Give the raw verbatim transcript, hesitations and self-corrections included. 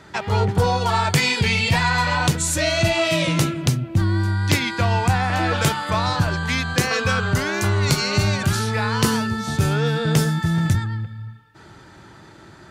Apropos à William, c'est Tito est le fol qui était le but, il chance.